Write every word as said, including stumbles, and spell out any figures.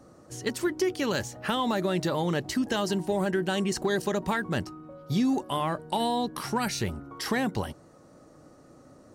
It's ridiculous. How am I going to own a two thousand four hundred ninety square foot apartment? You are all crushing, trampling,